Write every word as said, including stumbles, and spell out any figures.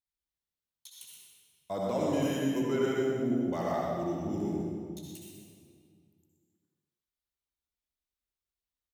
Ọdọ mmiri obere ugwu gbara gburugburu.